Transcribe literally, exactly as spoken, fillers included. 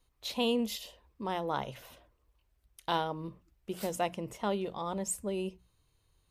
changed my life. Um, because I can tell you honestly,